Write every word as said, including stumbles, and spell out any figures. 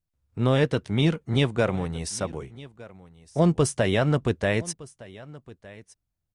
Но этот мир не в гармонии с собой. Он постоянно пытается